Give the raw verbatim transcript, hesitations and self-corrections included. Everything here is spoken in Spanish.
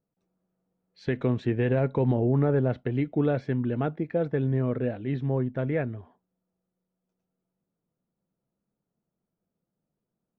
Se considera como una de las películas emblemáticas del neorrealismo italiano.